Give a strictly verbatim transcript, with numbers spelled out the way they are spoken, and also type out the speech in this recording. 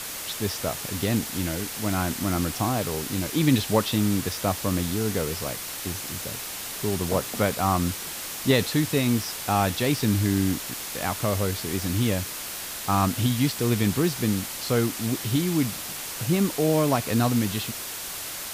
this stuff again, you know, when I'm when I'm retired, or you know, even just watching the stuff from a year ago is like is, is like cool to watch. But um, yeah, two things. Uh, Jason, who our co-host who isn't here, um, he used to live in Brisbane, so he would him or like another magician